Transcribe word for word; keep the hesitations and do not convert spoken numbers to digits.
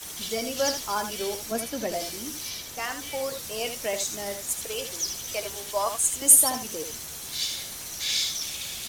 Deliver ಆಗಿರೋ ವಸ್ತುಗಳಲ್ಲಿ camphor air freshener ಸ್ಪ್ರೇದು ಕೆಲವು ಬಾಕ್ಸ್ ಮಿಸ್ ಆಗಿದೆ.